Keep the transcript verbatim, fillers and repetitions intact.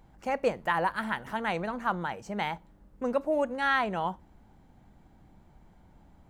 แค่เปลี่ยนจานและอาหารข้างในไม่ต้องทำใหม่ใช่ไหมมึงก็พูดง่ายเนาะ